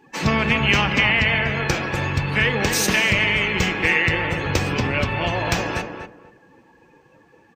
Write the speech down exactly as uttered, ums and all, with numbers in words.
Put in your hair, they will stay.